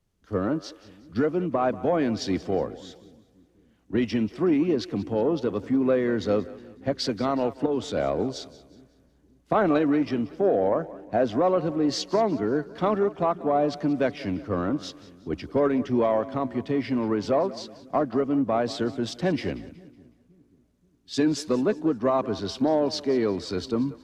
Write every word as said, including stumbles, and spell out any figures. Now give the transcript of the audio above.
currents driven by buoyancy force. Region three is composed of a few layers of hexagonal flow cells. Finally, region four has relatively stronger counterclockwise convection currents, which, according to our computational results, are driven by surface tension. Since the liquid drop is a small-scale system,